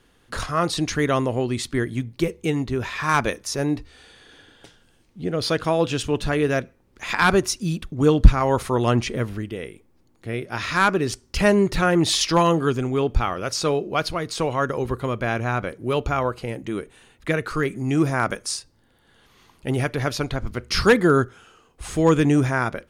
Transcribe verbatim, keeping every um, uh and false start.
concentrate on the Holy Spirit. You get into habits. And, you know, psychologists will tell you that habits eat willpower for lunch every day. Okay. A habit is ten times stronger than willpower. That's so, that's why it's so hard to overcome a bad habit. Willpower can't do it. You've got to create new habits, and you have to have some type of a trigger for the new habit.